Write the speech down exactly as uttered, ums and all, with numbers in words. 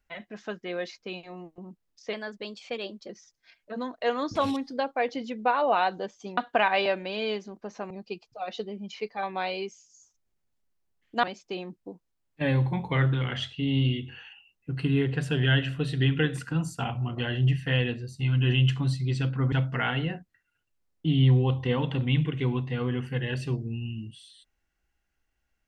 né, para fazer. Eu acho que tem um, um, cenas bem diferentes. Eu não, eu não sou muito da parte de balada, assim, na praia mesmo, passar o que, que tu acha da gente ficar mais, não, mais tempo. É, eu concordo. Eu acho que eu queria que essa viagem fosse bem para descansar, uma viagem de férias, assim, onde a gente conseguisse aproveitar a praia e o hotel também, porque o hotel ele oferece alguns